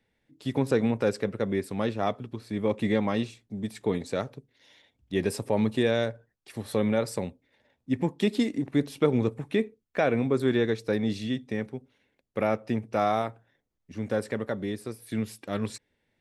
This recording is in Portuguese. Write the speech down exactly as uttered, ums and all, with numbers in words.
que consegue montar esse quebra-cabeça o mais rápido possível, ao que ganha mais Bitcoin, certo? E é dessa forma que é que funciona a mineração. E por que que, e por que tu se pergunta, por que carambas eu iria gastar energia e tempo para tentar juntar esse quebra-cabeça, se não- a não